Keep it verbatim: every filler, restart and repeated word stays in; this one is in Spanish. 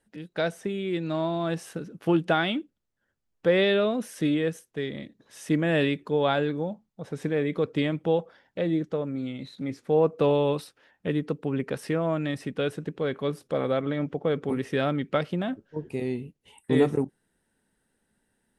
que casi no es full time, pero sí, este, sí me dedico algo, o sea, sí le dedico tiempo, edito mis, mis fotos, edito publicaciones y todo ese tipo de cosas para darle un poco de O- publicidad a mi página. Ok, una Es, pregunta.